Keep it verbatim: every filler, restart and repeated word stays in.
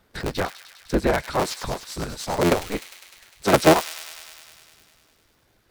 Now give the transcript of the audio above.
特价，这在 Costco 是少有的。这个车